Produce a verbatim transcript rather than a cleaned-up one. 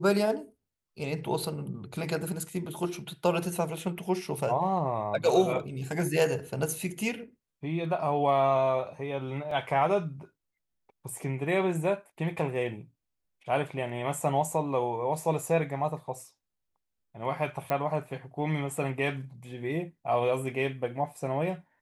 بال يعني يعني انتوا اصلا الكلينيكال ده في ناس كتير بتخش وبتضطر تدفع فلوس عشان تخشوا، ف اه حاجه ده اوفر ده يعني، حاجه زياده، فالناس فيه كتير. هي لا هو هي ال- كعدد في اسكندريه بالذات كيميكال غالي. مش عارف ليه، يعني مثلا وصل لو وصل لسعر الجامعات الخاصه. يعني واحد، تخيل واحد في حكومي مثلا جايب جي بي ايه، او قصدي جايب مجموع في ثانويه